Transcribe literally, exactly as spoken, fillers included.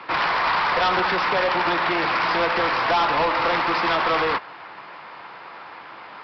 Krám do České republiky přiletěl vzdát hold Franku Sinatrovi.